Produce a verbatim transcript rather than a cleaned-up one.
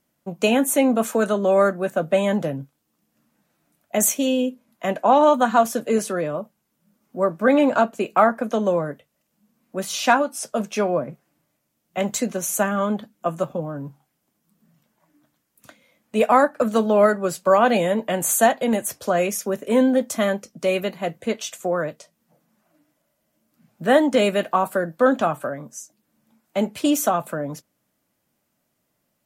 dancing before the Lord with abandon, as he and all the house of Israel were bringing up the ark of the Lord with shouts of joy and to the sound of the horn. The ark of the Lord was brought in and set in its place within the tent David had pitched for it. Then David offered burnt offerings and peace offerings